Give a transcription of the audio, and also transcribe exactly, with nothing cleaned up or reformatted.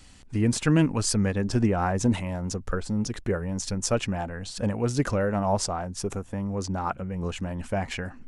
The instrument was submitted to the eyes and hands of persons experienced in such matters, and it was declared on all sides that the thing was not of English manufacture,